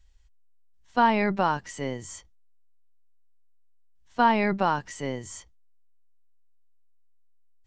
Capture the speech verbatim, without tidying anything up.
Fireboxes. Fireboxes.